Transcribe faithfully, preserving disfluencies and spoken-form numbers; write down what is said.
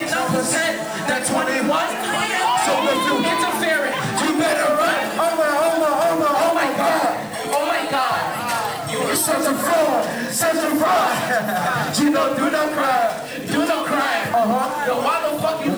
That twenty-one. So if you interfere, you better run. Oh my, oh my, oh my, oh my God. Oh my God. You are such a fraud, such a fraud. You don't do no crime, do no crime. Uh huh. Yo, why the fuck you